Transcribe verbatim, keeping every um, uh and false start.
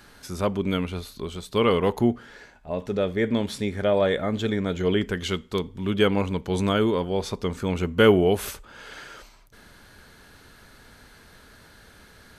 Zabudnem, že, že z ktorého roku, ale teda v jednom z nich hrala aj Angelina Jolie, takže to ľudia možno poznajú a volal sa ten film, že Beowulf.